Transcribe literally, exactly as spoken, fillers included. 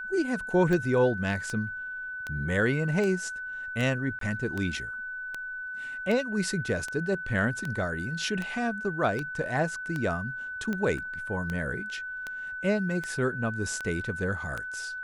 we have quoted the old maxim, marry in haste and repent at leisure. And we suggested that parents and guardians should have the right to ask the young to wait before marriage and make certain of the state of their hearts.